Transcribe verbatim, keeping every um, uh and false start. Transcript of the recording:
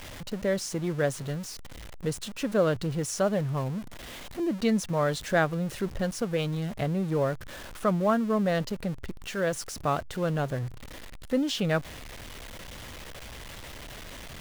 to their city residence, Mister Travilla to his southern home, and the Dinsmores traveling through Pennsylvania and New York from one romantic and picturesque spot to another, finishing up